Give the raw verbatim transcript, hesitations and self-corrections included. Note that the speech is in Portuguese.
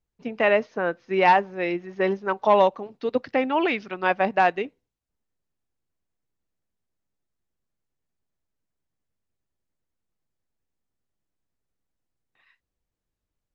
interessantes e às vezes eles não colocam tudo que tem no livro, não é verdade?